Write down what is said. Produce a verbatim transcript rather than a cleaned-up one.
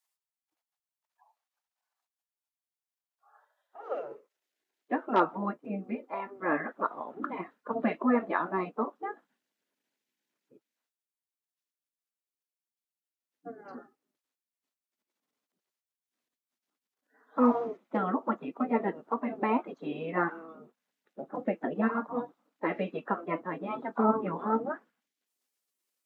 Rất là vui khi em biết em là rất là ổn nè. Công việc của em dạo này tốt nhất. Ừ. Không, từ lúc mà chị có gia đình, có em bé thì chị làm một công việc tự do thôi. Tại vì chị cần dành thời gian cho con nhiều hơn á.